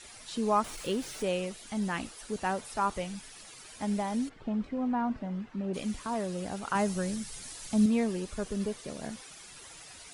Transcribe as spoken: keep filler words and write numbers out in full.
She walked eight days and nights without stopping, and then came to a mountain made entirely of ivory and nearly perpendicular.